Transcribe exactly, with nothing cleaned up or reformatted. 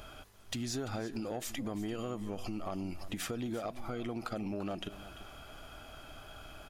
Diese halten oft über mehrere Wochen an, die völlige Abheilung kann Monate